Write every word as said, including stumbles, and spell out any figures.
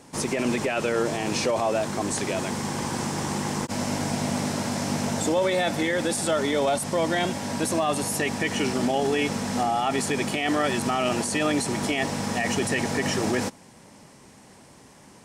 to get them together and show how that comes together. So what we have here, this is our E O S program. This allows us to take pictures remotely. Uh, obviously the camera is mounted on the ceiling, so we can't actually take a picture with